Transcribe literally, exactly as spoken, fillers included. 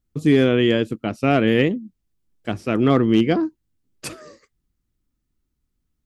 consideraría eso cazar, ¿eh? ¿Cazar una hormiga?